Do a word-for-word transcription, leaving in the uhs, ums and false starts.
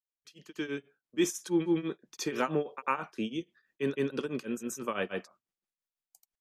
Titel Bistum Teramo Atri in, in anderen Grenzen weiter.